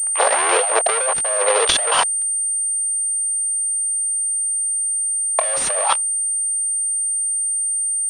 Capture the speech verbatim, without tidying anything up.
لعب كورة فما بقتش على حد. اه الصراحة